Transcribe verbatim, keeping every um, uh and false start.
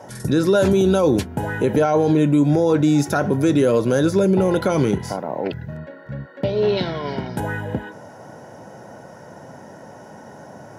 Just let me know if y'all want me to do more of these type of videos, man. Just let me know in the comments. Damn.